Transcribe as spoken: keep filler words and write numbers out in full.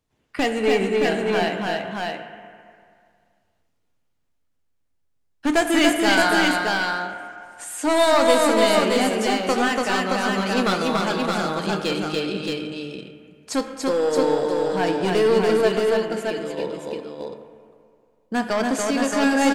感じでいいですか？はいはいはい。二つですか？そうですね。ちょっとなんかあの今の今の意見にちょっとはい揺れ動かされたんですけど、なんか私が考え